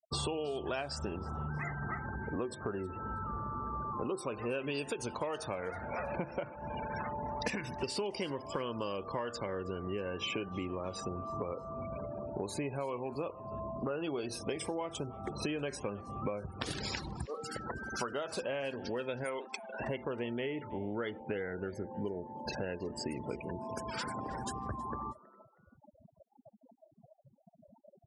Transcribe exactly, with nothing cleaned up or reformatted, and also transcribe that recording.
so lasting. It looks pretty. It looks like, I mean, if it's a car tire. If the sole came from a car tire, then yeah, it should be lasting. But we'll see how it holds up. But anyways, thanks for watching. See you next time. Bye. Forgot to add, where the hell heck are they made? Right there. There's a little tag. Let's see if I can.